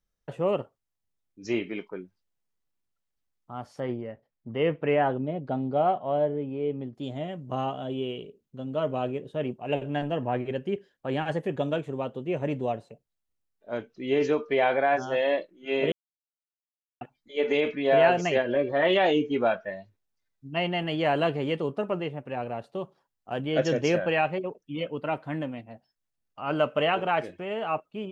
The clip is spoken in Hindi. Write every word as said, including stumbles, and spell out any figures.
श्योर। जी बिल्कुल। हाँ सही है। देवप्रयाग में गंगा और ये मिलती हैं, भा ये गंगा और भागी सॉरी अलकनंदा और भागीरथी, और यहाँ से फिर गंगा की शुरुआत होती है हरिद्वार से। अ, तो ये जो प्रयागराज हाँ। है, ये प्रयाग। ये देव प्रयाग प्रयाग से नहीं, अलग है या एक ही बात है? नहीं नहीं नहीं, ये अलग है, ये तो उत्तर प्रदेश में प्रयागराज तो। और ये जो अच्छा देव अच्छा। प्रयाग है ये ये उत्तराखंड में है। अल प्रयागराज ओके। पे आपकी